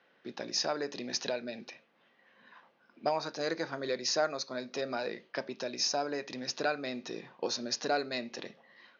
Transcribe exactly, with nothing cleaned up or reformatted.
capitalizable trimestralmente. Vamos a tener que familiarizarnos con el tema de capitalizable trimestralmente o semestralmente